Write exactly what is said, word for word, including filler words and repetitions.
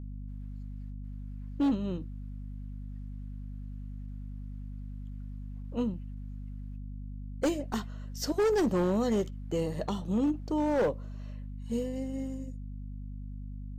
うんうん。うん。え、あ、そうなのあれって。あ、本当。へえ。